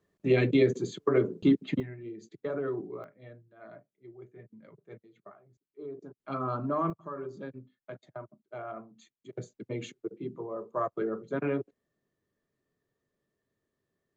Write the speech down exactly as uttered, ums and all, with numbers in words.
the idea is to sort of keep communities together and uh, within within these ridings. It's a uh, nonpartisan attempt um, to just to make sure that people are properly represented.